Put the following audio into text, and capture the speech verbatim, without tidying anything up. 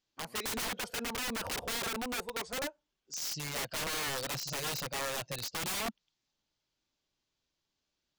¿Hace diez minutos te he nombrado el mejor jugador del mundo de fútbol sala? Sí, acabo, gracias a Dios, acabo de hacer historia.